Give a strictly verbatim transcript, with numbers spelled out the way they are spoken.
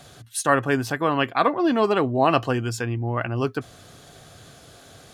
started playing the second one. I'm like, I don't really know that I want to play this anymore. And I looked up